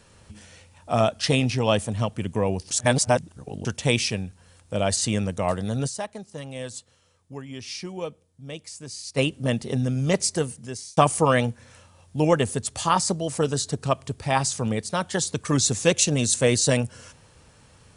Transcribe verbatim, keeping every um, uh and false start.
uh, change your life and help you to grow with. Hence that exhortation that I see in the garden. And the second thing is where Yeshua makes this statement in the midst of this suffering, Lord, if it's possible for this to come to pass for me, it's not just the crucifixion he's facing,